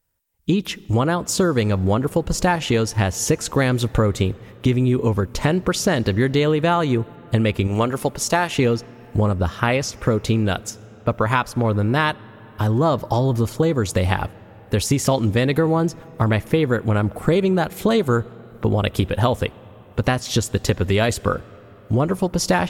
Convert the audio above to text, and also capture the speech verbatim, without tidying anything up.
Each one-ounce serving of wonderful pistachios has six grams of protein, giving you over ten percent of your daily value and making Wonderful Pistachios one of the highest protein nuts. But perhaps more than that, I love all of the flavors they have. Their sea salt and vinegar ones are my favorite when I'm craving that flavor but want to keep it healthy. But that's just the tip of the iceberg. Wonderful Pistachios